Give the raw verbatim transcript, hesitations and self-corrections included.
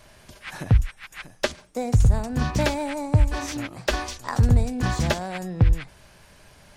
There's something I mentioned